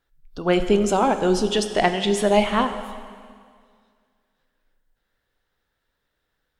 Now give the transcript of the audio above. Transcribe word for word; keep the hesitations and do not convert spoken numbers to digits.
the way things are. Those are just the energies that I have.